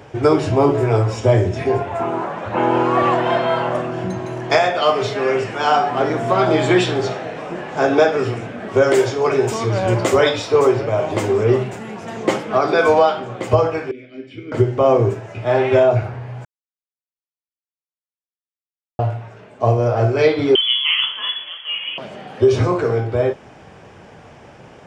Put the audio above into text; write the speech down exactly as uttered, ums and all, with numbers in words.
No smoking on stage. And other stories. Uh, you'll find musicians and members of various audiences with great stories about Jimmy Reed. I remember one, Bo did it, I toured with Bo, and uh, of a, a lady, this hooker in bed.